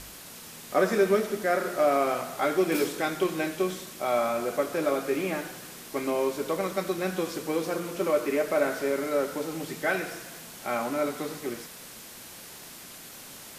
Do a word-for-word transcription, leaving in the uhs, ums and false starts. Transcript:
Ahora sí les voy a explicar uh, algo de los cantos lentos uh, de parte de la batería. Cuando se tocan los cantos lentos se puede usar mucho la batería para hacer uh, cosas musicales. Uh, una de las cosas que les